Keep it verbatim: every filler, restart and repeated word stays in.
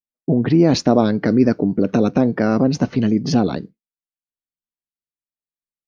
Hongria estava en camí de completar la tanca abans de finalitzar l'any.